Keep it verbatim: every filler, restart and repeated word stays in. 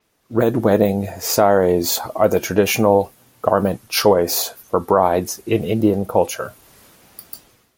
Red wedding saris are the traditional garment choice for brides in Indian culture.